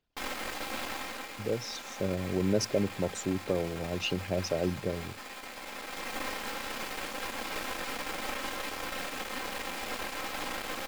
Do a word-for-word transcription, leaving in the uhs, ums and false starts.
بس ف... والناس كانت مبسوطة وعايشين حياة سعيدة و...